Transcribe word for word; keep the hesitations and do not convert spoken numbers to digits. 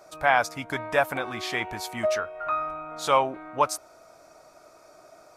past, he could definitely shape his future. So, what's